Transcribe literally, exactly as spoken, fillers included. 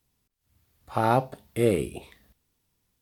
Pop A.